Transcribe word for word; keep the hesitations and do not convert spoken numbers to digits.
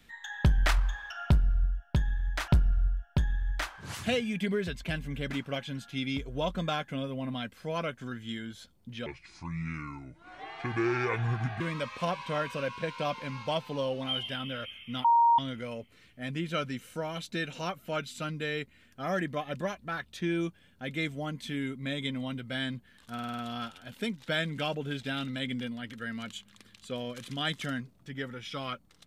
Hey YouTubers, it's Ken from K B D Productions T V. Welcome back to another one of my product reviews just for you. Today I'm going to be doing the Pop-Tarts that I picked up in Buffalo when I was down there not long ago. And these are the Frosted Hot Fudge Sundae. I already brought, I brought back two. I gave one to Megan and one to Ben. Uh, I think Ben gobbled his down and Megan didn't like it very much. So it's my turn to give it a shot.